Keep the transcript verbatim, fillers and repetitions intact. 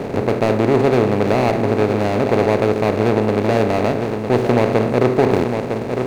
പ്പെട്ട ദുരൂഹതയൊന്നുമില്ല. ആത്മഹത്യ തന്നെയാണ്. കൊലപാതക സാധ്യതയൊന്നുമില്ല എന്നാണ് പോസ്റ്റ്മോർട്ടം റിപ്പോർട്ടിൽ